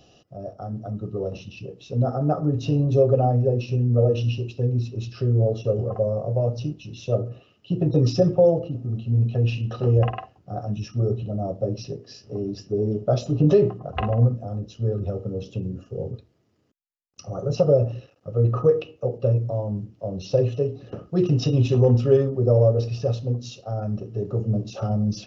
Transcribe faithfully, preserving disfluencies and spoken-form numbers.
uh, and, and good relationships. And that, and that routines, organisation, relationships thing is, is true also of our, of our teachers. So keeping things simple, keeping communication clear, uh, and just working on our basics is the best we can do at the moment, and it's really helping us to move forward. All right, let's have a, a very quick update on, on safety. We continue to run through with all our risk assessments and the government's hands